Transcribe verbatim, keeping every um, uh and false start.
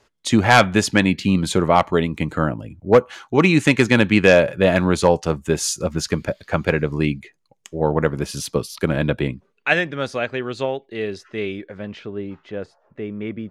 to have this many teams sort of operating concurrently? What what do you think is going to be the the end result of this of this comp- competitive league, or whatever this is supposed to going to end up being? I think the most likely result is they eventually just they maybe